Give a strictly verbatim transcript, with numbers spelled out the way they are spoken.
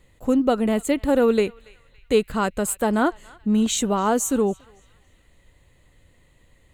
खून बघण्याचे ठरवले. ते खात असताना मी श्वास रोख